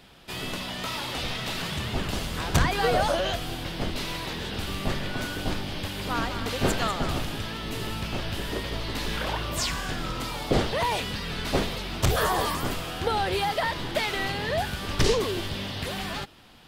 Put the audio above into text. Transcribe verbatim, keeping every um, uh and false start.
Five minutes gone. Hey!